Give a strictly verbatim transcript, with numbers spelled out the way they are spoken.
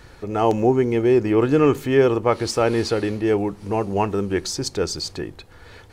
Now moving away, the original fear the Pakistanis and India would not want them to exist as a state.